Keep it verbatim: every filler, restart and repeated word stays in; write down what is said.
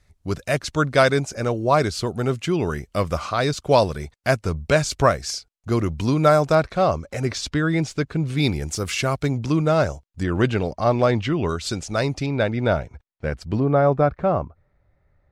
with expert guidance and a wide assortment of jewelry of the highest quality at the best price. Go to Blue Nile dot com and experience the convenience of shopping Blue Nile, the original online jeweler since nineteen ninety-nine. That's Blue Nile dot com.